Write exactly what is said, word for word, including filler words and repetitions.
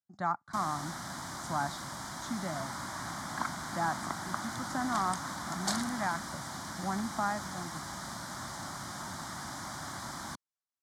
dot com slash today. That's fifty percent off unlimited access, twenty-five languages.